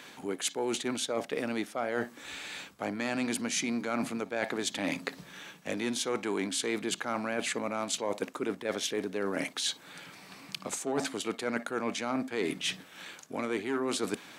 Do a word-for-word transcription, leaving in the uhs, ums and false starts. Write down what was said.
who exposed himself to enemy fire by manning his machine gun from the back of his tank, and in so doing saved his comrades from an onslaught that could have devastated their ranks. A fourth was Lieutenant Colonel John Page, one of the heroes of the